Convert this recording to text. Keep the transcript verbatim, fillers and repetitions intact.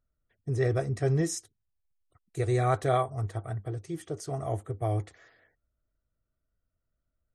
Ich bin selber Internist, Geriater und habe eine Palliativstation aufgebaut.